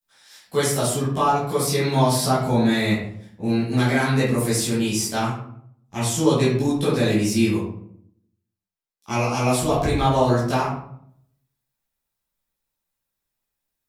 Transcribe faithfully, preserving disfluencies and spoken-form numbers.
Questa sul palco si è mossa come un- una grande professionista al suo debutto televisivo, alla alla sua prima volta.